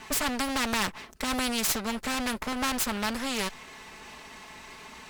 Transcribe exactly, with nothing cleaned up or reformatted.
सानदों नामा गामिनि सुबुंफ्रा नोंखौ मान सनमान होयो?